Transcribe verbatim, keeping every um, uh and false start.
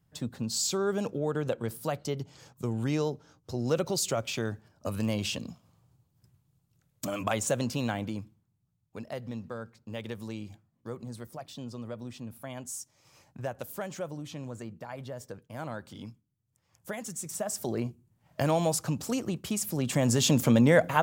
to conserve an order that reflected the real political structure of the nation. Um, by seventeen ninety, when Edmund Burke negatively wrote in his Reflections on the Revolution of France that the French Revolution was a digest of anarchy, France had successfully and almost completely peacefully transitioned from a near